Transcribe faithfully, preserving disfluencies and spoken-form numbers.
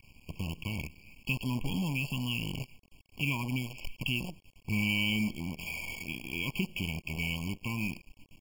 pratar. Stöter man på många sådana i, i lag nu för tiden? Mm, jag tycker inte det, utan